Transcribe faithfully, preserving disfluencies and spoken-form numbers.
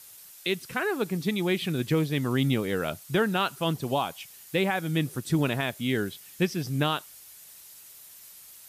it's kind of a continuation of the Jose Mourinho era. They're not fun to watch. They haven't been for two and a half years. This is not